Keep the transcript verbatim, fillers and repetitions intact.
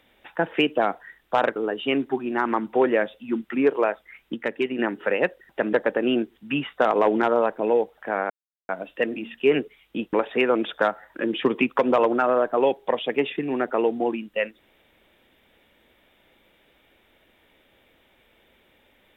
està feta per la gent pugui anar amb ampolles i omplir-les i que quedin en fred, també que tenim vista l'onada de calor que estem visquent i va ser doncs, que hem sortit com de l'onada de calor, però segueix fent una calor molt intensa.